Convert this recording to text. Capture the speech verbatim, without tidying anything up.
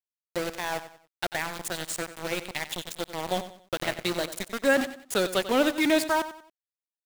they have a balance in a certain way can actually just look normal, but they have to be like super good. So it's like one of the few Nosferatu